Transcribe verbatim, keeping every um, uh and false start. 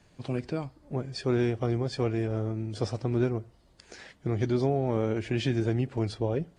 Sur ton lecteur? Ouais, sur les, enfin, moi sur les, euh, sur certains modèles, ouais. Donc il y a deux ans, euh, je suis allé chez des amis pour une soirée.